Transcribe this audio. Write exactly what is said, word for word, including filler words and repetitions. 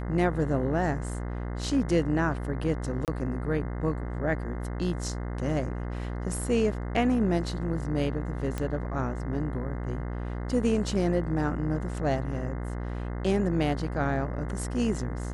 Nevertheless, she did not forget to look in the great book of records each day to see if any mention was made of the visit of Ozma and Dorothy to the enchanted mountain of the Flatheads and the magic isle of the Skeezers.